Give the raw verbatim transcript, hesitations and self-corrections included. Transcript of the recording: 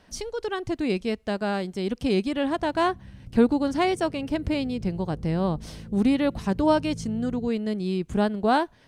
친구들한테도 얘기했다가 이제 이렇게 얘기를 하다가 결국은 사회적인 캠페인이 된 것 같아요. 우리를 과도하게 짓누르고 있는 이 불안과